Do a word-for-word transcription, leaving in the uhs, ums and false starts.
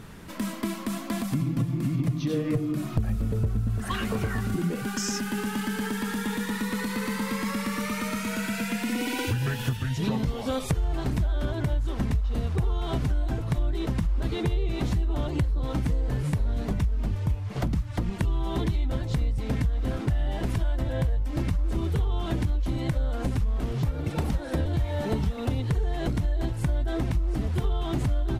D J Fire Remix. We make the bass drop.